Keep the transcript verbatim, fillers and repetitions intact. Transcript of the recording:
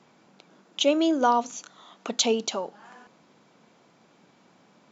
Jamie loves potato.